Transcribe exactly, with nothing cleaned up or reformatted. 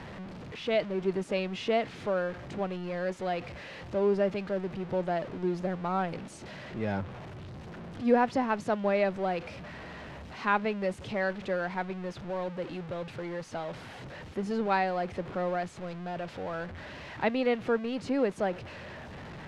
shit and they do the same shit for twenty years, like those I think are the people that lose their minds. Yeah. You have to have some way of like having this character, having this world that you build for yourself. This is why I like the pro wrestling metaphor. I mean, and for me too, it's like